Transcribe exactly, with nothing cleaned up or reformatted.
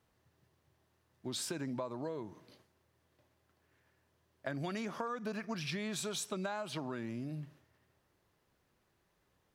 was sitting by the road. And when he heard that it was Jesus the Nazarene,